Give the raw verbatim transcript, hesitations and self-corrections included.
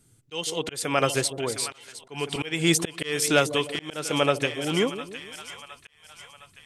Dos o tres semanas después. Como tú me dijiste que es las dos primeras semanas de junio,